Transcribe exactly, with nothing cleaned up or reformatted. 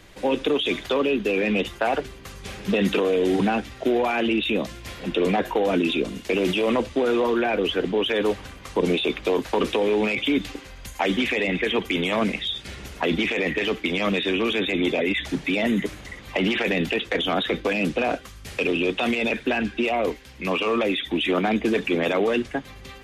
Otros sectores deben estar dentro de una coalición, dentro de una coalición. Pero yo no puedo hablar o ser vocero por mi sector, por todo un equipo. Hay diferentes opiniones, hay diferentes opiniones, eso se seguirá discutiendo. Hay diferentes personas que pueden entrar, pero yo también he planteado no solo la discusión antes de primera vuelta,